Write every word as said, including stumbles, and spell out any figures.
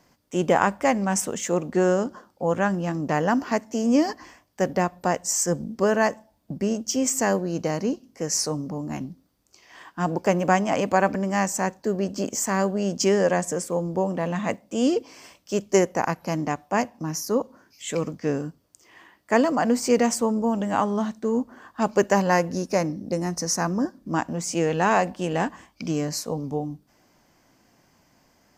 tidak akan masuk syurga orang yang dalam hatinya terdapat seberat biji sawi dari kesombongan. Ha, bukannya banyak ya para pendengar, satu biji sawi je rasa sombong dalam hati, kita tak akan dapat masuk syurga. Kalau manusia dah sombong dengan Allah tu, apatah lagi kan dengan sesama manusia, lagilah dia sombong.